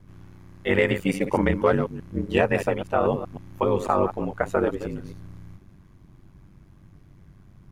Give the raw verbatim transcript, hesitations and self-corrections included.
El edificio conventual, ya deshabitado, fue usado como casa de vecinos.